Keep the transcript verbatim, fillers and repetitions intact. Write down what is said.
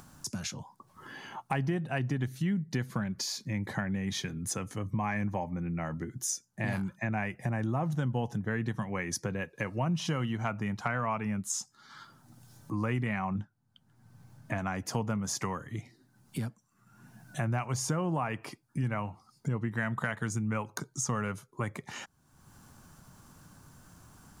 special. I did I did a few different incarnations of, of my involvement in Gnarboots. And yeah. and I and I loved them both in very different ways. But at, at one show you had the entire audience lay down and I told them a story. Yep. And that was so like, you know, there'll be graham crackers and milk sort of like